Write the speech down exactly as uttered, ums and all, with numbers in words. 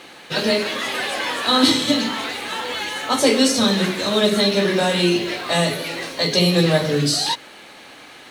Okay. Um, I'll take this time, but I want to thank everybody at, at Damon Records.